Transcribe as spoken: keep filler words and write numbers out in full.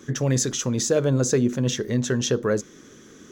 twenty-six, twenty-seven, let's say you finish your internship or